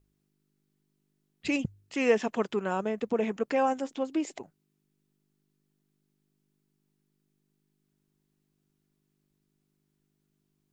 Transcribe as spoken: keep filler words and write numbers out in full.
Sí, sí, desafortunadamente. Por ejemplo, ¿qué bandas tú has visto?